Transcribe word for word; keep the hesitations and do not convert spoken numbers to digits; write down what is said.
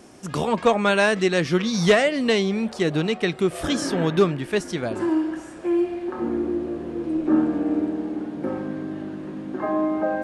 Grand corps malade et la jolie Yael Naïm qui a donné quelques frissons au dôme du festival.